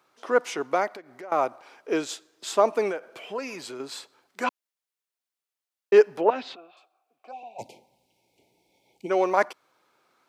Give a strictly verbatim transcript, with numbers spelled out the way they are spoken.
Scripture back to God is something that pleases God. It blesses God. You know, when my